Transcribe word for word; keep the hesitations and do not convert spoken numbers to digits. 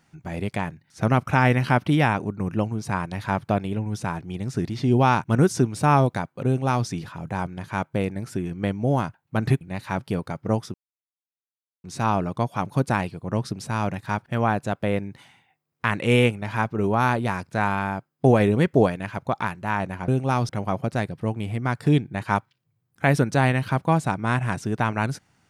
ไปด้วยกันสำหรับใครนะครับที่อยากอุดหนุนลงทุนศาสตร์นะครับตอนนี้ลงทุนศาสตร์มีหนังสือที่ชื่อว่ามนุษย์ซึมเศร้ากับเรื่องเล่าสีขาวดำนะครับเป็นหนังสือเมมโมบันทึกนะครับเกี่ยวกับโรคซึมเศร้าแล้วก็ความเข้าใจเกี่ยวกับโรคซึมเศร้านะครับไม่ว่าจะเป็นอ่านเองนะครับหรือว่าอยากจะป่วยหรือไม่ป่วยนะครับก็อ่านได้นะครับเรื่องเล่าทำความเข้าใจกับโรคนี้ให้มากขึ้นนะครับใครสนใจนะครับก็สามารถหาซื้อตามร้าน